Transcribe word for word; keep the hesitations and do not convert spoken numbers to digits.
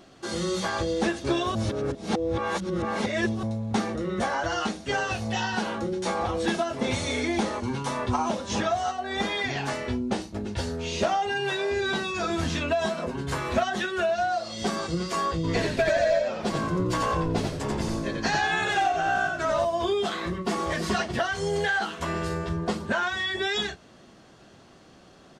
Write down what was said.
It's cool. It's not a good night. I'll see my knee. Oh, Charlie, Charlie, lose your love, 'cause your love is fair. And I know it's like thunder.